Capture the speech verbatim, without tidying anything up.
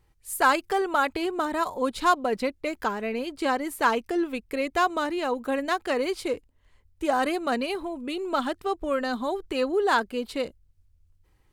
Cycle માટે મારા ઓછા બજેટને કારણે જ્યારે સાયકલ વિક્રેતા મારી અવગણના કરે છે, ત્યારે મને હું બિનમહત્ત્વપૂર્ણ હોઉં તેવું લાગે છે.